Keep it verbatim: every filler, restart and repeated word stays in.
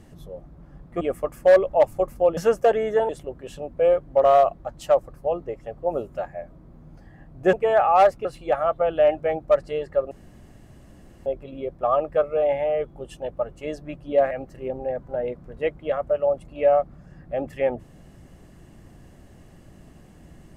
सो क्योंकि ये फुटफॉल और footfall this is the reason इस लोकेशन पे बड़ा अच्छा फुटफॉल देखने को मिलता है। दिन के आज के यहाँ पे लैंड बैंक परचेज करने के लिए प्लान कर रहे हैं, कुछ ने परचेज भी किया है। एम थ्री एम ने अपना एक प्रोजेक्ट यहाँ पे लॉन्च किया, एम थ्री एम